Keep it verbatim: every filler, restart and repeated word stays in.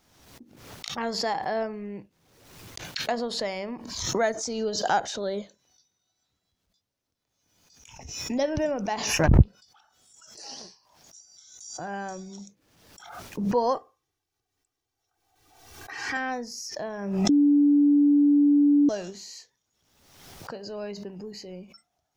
as that um as I was saying, Red Sea was actually never been my best friend. Um, but has um close because it's always been Blue Sea.